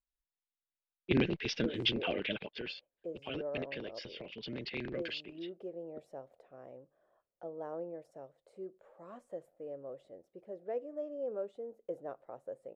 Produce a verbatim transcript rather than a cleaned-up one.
In middle piston engine-powered helicopters, the pilot manipulates the throttle to maintain rotor speed. Is you giving yourself time, allowing yourself to process the emotions, because regulating emotions is not processing.